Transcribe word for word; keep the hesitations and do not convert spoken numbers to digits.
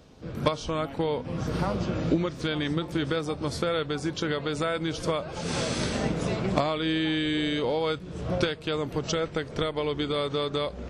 Baš onako umrtvljeni, mrtvi, bez atmosfere, bez ičega, bez zajedništva, ali ovo je tek jedan početak, trebalo bi da, da, da